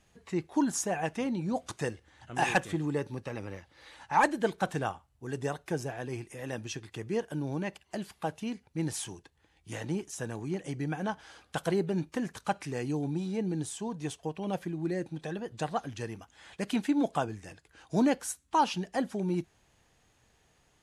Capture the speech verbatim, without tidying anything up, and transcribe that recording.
كل ساعتين يقتل أحد في الولايات المتحدة الأمريكية. عدد القتلى والذي ركز عليه الإعلام بشكل كبير أنه هناك ألف قتيل من السود، يعني سنويا، أي بمعنى تقريبا ثلث قتلى يوميا من السود يسقطون في الولايات المتحدة الأمريكية جراء الجريمة. لكن في مقابل ذلك هناك ستة عشر ألف ومئتين